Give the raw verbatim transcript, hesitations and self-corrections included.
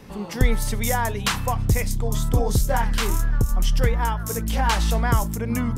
From dreams to reality, fuck Tesco store stacking. I'm straight out for the cash, I'm out for the new